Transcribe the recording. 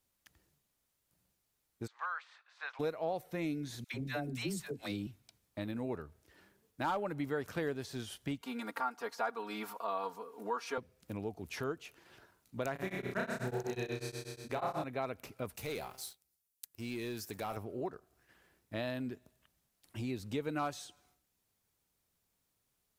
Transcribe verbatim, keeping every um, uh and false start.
This verse says, let all things be done decently and in order. Now, I want to be very clear. This is speaking in the context, I believe, of worship in a local church. But I think the principle is God's not a God of, of chaos. He is the God of order. And he has given us